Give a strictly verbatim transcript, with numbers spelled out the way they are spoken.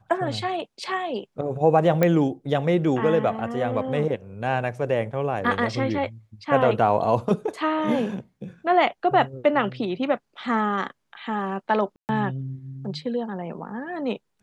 เออใช่ไหมใช่ใช่เออเพราะวัดยังไม่รู้ยังไม่ดูอ่ก็เลยแบบอาจจะยังาแบบไม่เห็นหน้านักแสดงเท่าไหร่อะไรอ่าอ่าใช่ใช่เงี้ยคุณบิ๋มใช่ก็เดาๆเอา ใช่นั่นแหละก็ เแบบเป็นหนังออผีที่แบบฮาฮาตลกอืมากมันชื่อเรื่องอะไรวะนี่